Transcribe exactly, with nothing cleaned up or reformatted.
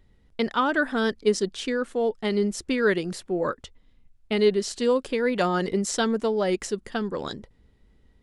An otter hunt is a cheerful and inspiriting sport, and it is still carried on in some of the lakes of Cumberland.